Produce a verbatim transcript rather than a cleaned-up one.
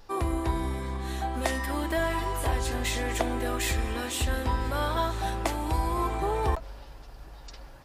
迷途的人在城市中丢失了什么？